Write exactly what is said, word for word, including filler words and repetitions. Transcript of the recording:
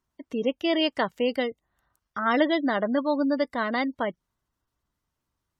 തിരക്കേറിയ കഫേകൾ, ആളുകൾ നടന്നുപോകുന്നത് കാണാൻ പറ്റും.